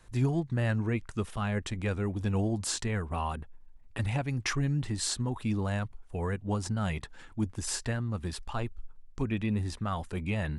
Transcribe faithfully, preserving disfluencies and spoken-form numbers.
The old man raked the fire together with an old stair-rod, and having trimmed his smoky lamp, for it was night, with the stem of his pipe, put it in his mouth again,